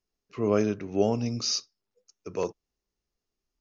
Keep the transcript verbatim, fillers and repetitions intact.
provided warnings about